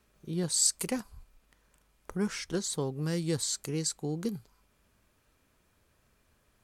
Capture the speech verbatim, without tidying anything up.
Gjøskre. Plutselig såg vi gjøskre i skogen.